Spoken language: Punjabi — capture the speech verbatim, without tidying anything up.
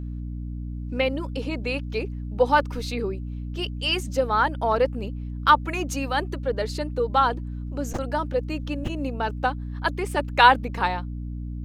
ਮੈਨੂੰ ਇਹ ਦੇਖ ਕੇ ਬਹੁਤ ਖੁਸ਼ੀ ਹੋਈ ਕੀ ਇਸ ਜਵਾਨ ਔਰਤ ਨੇ ਆਪਣੇ ਜੀਵੰਤ ਪ੍ਰਦਰਸ਼ਨ ਤੋਂ ਬਾਅਦ ਬਜ਼ੁਰਗਾਂ ਪ੍ਰਤੀ ਕਿੰਨੀ ਨਿਮਰਤਾ ਅਤੇ ਸਤਿਕਾਰ ਦਿਖਾਇਆ।